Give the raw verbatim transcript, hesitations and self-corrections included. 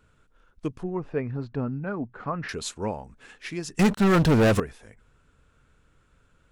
The poor thing has done no conscious wrong. She is ignorant of everything.